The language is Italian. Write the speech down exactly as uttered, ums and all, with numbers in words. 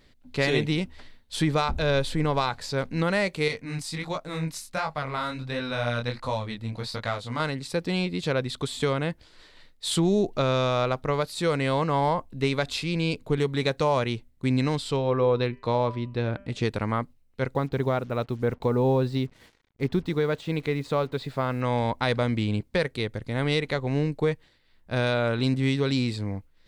Kennedy sì. sui, va- uh, sui Novax, non è che non si rigu- non sta parlando del, del Covid in questo caso, ma negli Stati Uniti c'è la discussione su uh, l'approvazione o no dei vaccini, quelli obbligatori, quindi non solo del Covid eccetera, ma per quanto riguarda la tubercolosi e tutti quei vaccini che di solito si fanno ai bambini. Perché? Perché in America comunque uh, l'individualismo